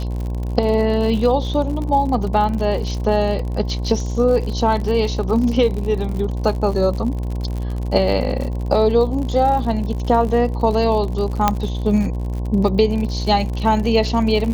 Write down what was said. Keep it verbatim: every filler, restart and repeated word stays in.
Eee, yol sorunum olmadı. Ben de, işte, açıkçası içeride yaşadım diyebilirim. Yurtta kalıyordum. Eee, öyle olunca, hani, git gel de kolay oldu. Kampüsüm b benim için, yani, kendi yaşam yerim